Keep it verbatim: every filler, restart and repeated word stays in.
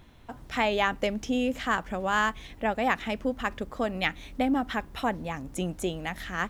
พยายามเต็มที่ค่ะเพราะว่าเราก็อยากให้ผู้พักทุกคนเนี่ยได้มาพักผ่อนอย่างจริงๆนะคะ